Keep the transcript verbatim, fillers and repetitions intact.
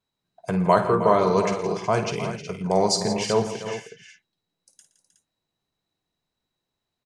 and microbiological hygiene of molluscan shellfish.